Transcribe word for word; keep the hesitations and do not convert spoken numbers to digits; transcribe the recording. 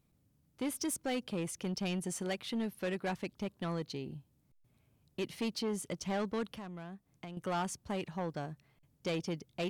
This display case contains a selection of photographic technology. It features a tailboard camera and glass plate holder dated April